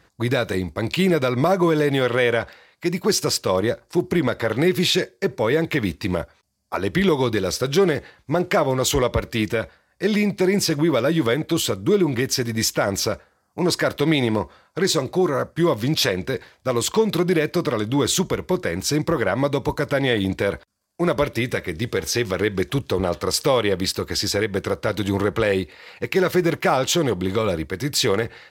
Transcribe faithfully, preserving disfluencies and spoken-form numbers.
guidata in panchina dal mago Elenio Herrera, che di questa storia fu prima carnefice e poi anche vittima. All'epilogo della stagione mancava una sola partita e l'Inter inseguiva la Juventus a due lunghezze di distanza, uno scarto minimo, reso ancora più avvincente dallo scontro diretto tra le due superpotenze in programma dopo Catania-Inter. Una partita che di per sé varrebbe tutta un'altra storia, visto che si sarebbe trattato di un replay e che la Federcalcio, ne obbligò la ripetizione,